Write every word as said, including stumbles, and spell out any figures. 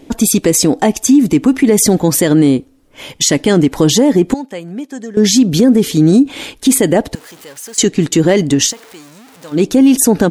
participation active des populations concernées. Chacun des projets répond à une méthodologie bien définie qui s'adapte aux critères socioculturels de chaque pays dans lesquels ils sont implantés.